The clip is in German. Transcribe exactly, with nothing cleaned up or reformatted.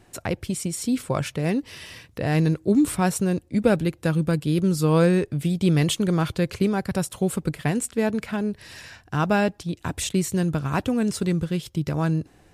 das I P C C vorstellen, der einen umfassenden Überblick darüber geben soll, wie die menschengemachte Klimakatastrophe begrenzt werden kann. Aber die abschließenden Beratungen zu dem Bericht, die dauern